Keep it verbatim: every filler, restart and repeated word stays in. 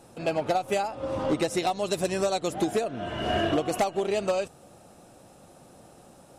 En democracia y que sigamos defendiendo la Constitución. Lo que está ocurriendo es